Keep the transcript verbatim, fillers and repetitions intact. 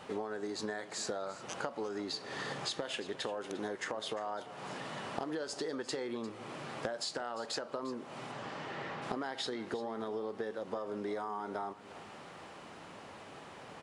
One of these necks, uh, a couple of these special guitars with no truss rod. I'm just imitating that style, except I'm I'm actually going a little bit above and beyond. Um,